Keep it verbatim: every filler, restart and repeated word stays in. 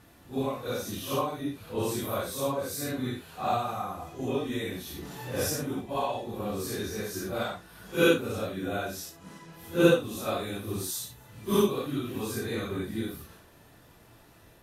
Se chove ou se faz sol, é sempre ah, o ambiente, é sempre o palco para você exercitar tantas habilidades, tantos talentos, tudo aquilo que você tem aprendido